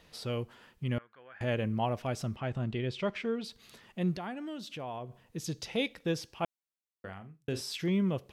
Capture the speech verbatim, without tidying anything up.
So, you know, go ahead and modify some Python data structures. And Dynamo's job is to take this Python program, this stream of